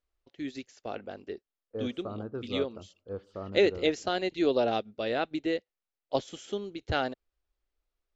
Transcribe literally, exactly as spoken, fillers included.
altı yüz X var bende. Duydun mu? Efsanedir Biliyor zaten. musun? Efsanedir, Evet, evet. efsane diyorlar abi bayağı. Bir de Asus'un bir tane